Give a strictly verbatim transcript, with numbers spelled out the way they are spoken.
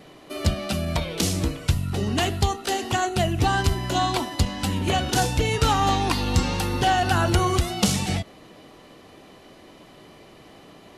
Una hipoteca en el banco y el recibo de la luz.